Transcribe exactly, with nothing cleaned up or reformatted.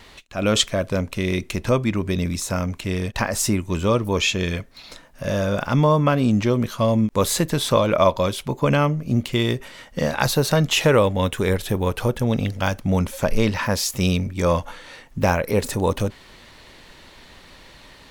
تلاش کردم که کتابی رو بنویسم که تأثیرگذار باشه. اما من اینجا میخوام با سه تا سوال آغاز بکنم. اینکه اساساً چرا ما تو ارتباطاتمون اینقدر منفعل هستیم یا در ارتباطات